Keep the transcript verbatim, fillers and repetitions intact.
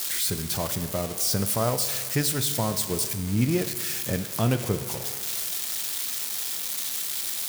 interested in talking about at Cinephiles. His response was immediate and unequivocal.